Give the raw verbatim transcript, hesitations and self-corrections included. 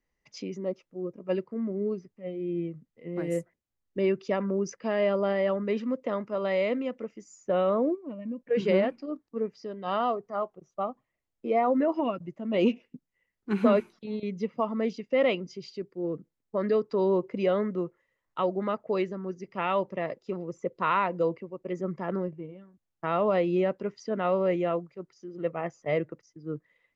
artes, né, tipo, eu trabalho com música e, Pois. eh, meio que a música ela é ao mesmo tempo, ela é minha profissão, ela é meu Uhum. projeto profissional e tal, pessoal, e é o meu hobby também. Só Uhum. que de formas diferentes, tipo, quando eu tô criando alguma coisa musical para que você paga ou que eu vou apresentar num evento, tal, aí é profissional, aí é algo que eu preciso levar a sério, que eu preciso